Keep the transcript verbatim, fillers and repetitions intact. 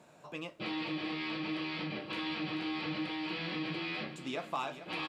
Upping it to the F five.